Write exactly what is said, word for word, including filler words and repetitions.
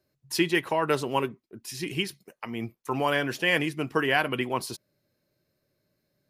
C J Carr doesn't want to – he's – I mean, from what I understand, he's been pretty adamant he wants to